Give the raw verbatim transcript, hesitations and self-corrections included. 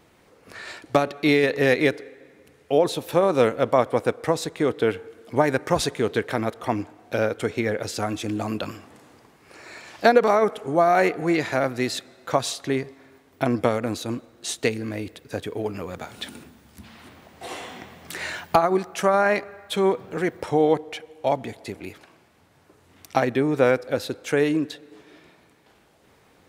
But it also further about what the prosecutor, why the prosecutor cannot come uh, to hear Assange in London, and about why we have this costly and burdensome stalemate that you all know about. I will try to report objectively. I do that as a trained